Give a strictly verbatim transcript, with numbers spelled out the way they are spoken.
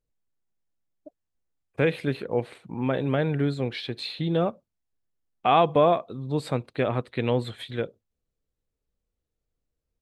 Tatsächlich auf mein, in meinen Lösungen steht China, aber Russland ge- hat genauso viele.